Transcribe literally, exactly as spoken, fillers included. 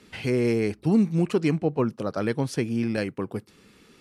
Eh, estuve mucho tiempo por tratar de conseguirla y por cuestiones